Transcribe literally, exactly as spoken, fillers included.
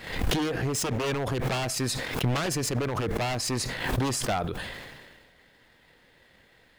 que receberam repasses, que mais receberam repasses do Estado.